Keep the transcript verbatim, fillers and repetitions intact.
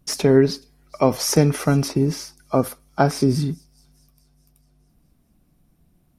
Sisters of Saint Francis of Assisi.